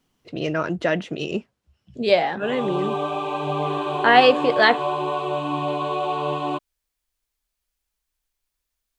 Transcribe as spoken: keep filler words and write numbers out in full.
me and not judge me. Yeah. You know what I mean? I feel like